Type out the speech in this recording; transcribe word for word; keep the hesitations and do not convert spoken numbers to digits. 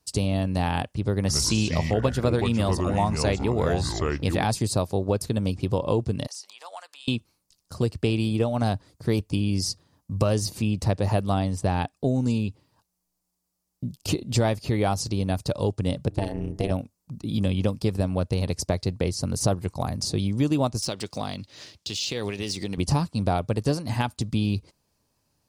understand that people are going to see, see a whole bunch of other emails of other alongside emails yours. Alongside you have to ask yourself, well, what's going to make people open this? And you don't want to be clickbaity. You don't want to create these BuzzFeed type of headlines that only c- drive curiosity enough to open it, but then they don't, you know, you don't give them what they had expected based on the subject line. So you really want the subject line to share what it is you're going to be talking about, but it doesn't have to be